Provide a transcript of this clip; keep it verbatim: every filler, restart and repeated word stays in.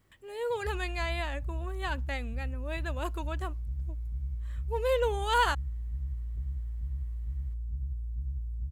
แล้วกูทำยังไงอ่ะกูไม่อยากแต่งกันเว้ยแต่ว่ากูก็ทำกูไม่รู้อ่ะ